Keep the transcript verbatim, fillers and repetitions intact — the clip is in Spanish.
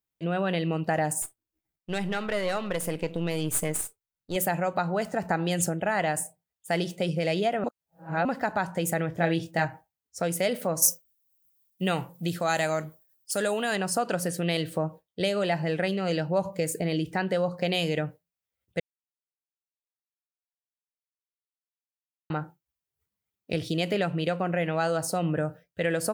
nuevo en el montaraz. No es nombre de hombres el que tú me dices. Y esas ropas vuestras también son raras. ¿Salisteis de la hierba? ¿Cómo escapasteis a nuestra vista? ¿Sois elfos? No, dijo Aragorn. Solo uno de nosotros es un elfo, Legolas del reino de los bosques, en el distante bosque negro. Pero... El jinete los miró con renovado asombro, pero los ojos